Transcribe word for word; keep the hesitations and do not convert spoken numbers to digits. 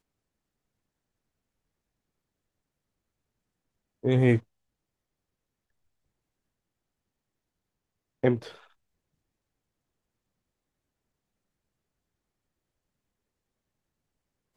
ايه هي؟ امتى؟